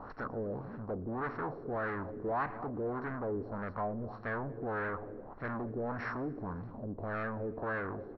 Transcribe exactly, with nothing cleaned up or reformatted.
the beautiful wave wrapped the golden lace on its almost stone floor and began shrieking and tearing her clothes.